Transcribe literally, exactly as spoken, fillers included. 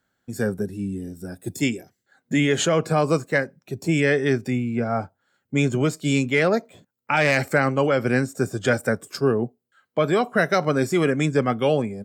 He says that he is uh, Katia. The show tells us that Katia is the uh, means whiskey in Gaelic. I have found no evidence to suggest that's true, but they all crack up when they see what it means in Mongolian.